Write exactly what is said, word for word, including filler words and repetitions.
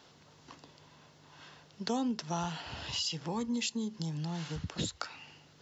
дом два сегодняшний дневной выпуск